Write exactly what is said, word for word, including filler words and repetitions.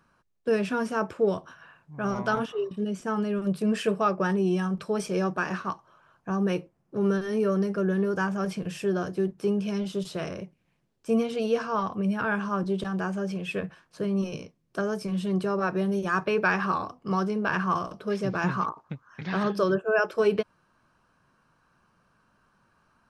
对，上下铺，然后当哦，时也是那像那种军事化管理一样，拖鞋要摆好，然后每我们有那个轮流打扫寝室的，就今天是谁，今天是一号，明天二号，就这样打扫寝室。所以你打扫寝室，你就要把别人的牙杯摆好，毛巾摆好，拖鞋摆好，然后走的时候要拖一遍。